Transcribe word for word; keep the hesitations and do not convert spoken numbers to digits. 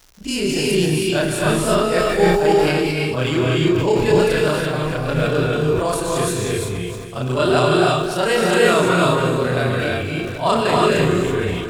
అందువల్ల సరైన ఆన్లైన్